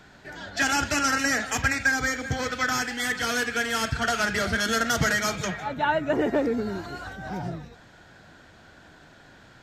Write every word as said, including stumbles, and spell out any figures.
चरर तो लड़ ले, अपनी तरफ एक बहुत बड़ा आदमी है जावेद गनी, हाथ खड़ा कर दिया उसने, लड़ना पड़ेगा अब तो।